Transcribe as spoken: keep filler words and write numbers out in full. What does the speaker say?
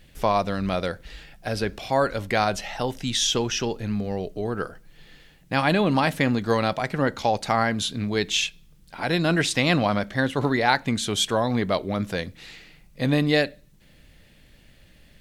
father and mother as a part of God's healthy social and moral order. Now, I know in my family growing up, I can recall times in which I didn't understand why my parents were reacting so strongly about one thing. And then yet,